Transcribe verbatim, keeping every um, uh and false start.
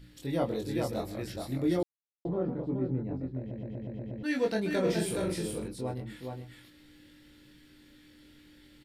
Что я, блядь, звезда, звезда. Либо я угрожу, как вы без меня. Ну и вот они, короче, ссорятся в плане.